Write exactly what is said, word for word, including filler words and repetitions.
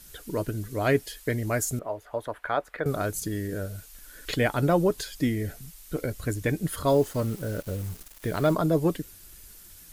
Robin Wright werden die meisten aus House of Cards kennen als die äh, Claire Underwood, die äh, Präsidentenfrau von äh, äh, den anderen Underwood.